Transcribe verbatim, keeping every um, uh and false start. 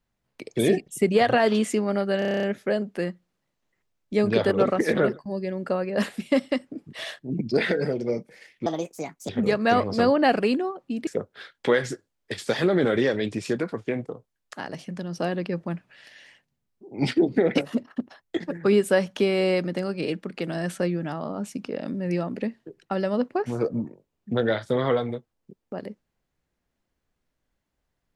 Sí, ¿Sí? sería rarísimo no tener el frente. Y aunque Ya, es te lo verdad. Es razones, verdad. como que nunca va a quedar bien. Ya, es verdad. La nariz, sí, sí. Es Yo verdad, me tienes hago, me hago razón. una rino y... Eso. Pues estás en la minoría, veintisiete por ciento. Ah, la gente no sabe lo que es bueno. Oye, ¿sabes qué? Me tengo que ir porque no he desayunado, así que me dio hambre. ¿Hablamos después? Venga, estamos hablando. Vale.